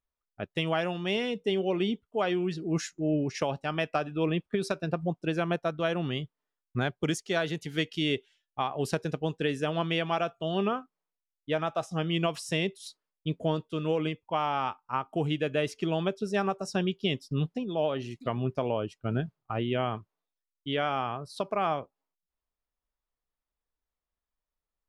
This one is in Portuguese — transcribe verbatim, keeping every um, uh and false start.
Aí tem o Ironman, tem o Olímpico, aí o, o, o Short é a metade do Olímpico e o setenta ponto três é a metade do Ironman, né? Por isso que a gente vê que a, o setenta ponto três é uma meia maratona e a natação é mil e novecentos, enquanto no Olímpico a, a corrida é dez quilômetros e a natação é mil e quinhentos. Não tem lógica, muita lógica, né? Aí a... E a... Só pra...